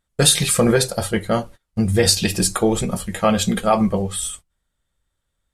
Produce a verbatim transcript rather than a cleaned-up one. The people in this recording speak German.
Östlich von Westafrika und westlich des Großen Afrikanischen Grabenbruchs.